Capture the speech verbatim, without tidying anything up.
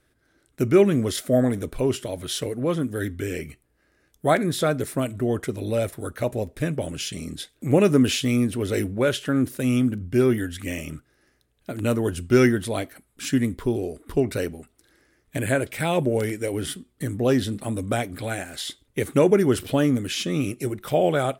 The building was formerly the post office, so it wasn't very big. Right inside the front door to the left were a couple of pinball machines. One of the machines was a Western-themed billiards game. In other words, billiards like shooting pool, pool table. And it had a cowboy that was emblazoned on the back glass. If nobody was playing the machine, it would call out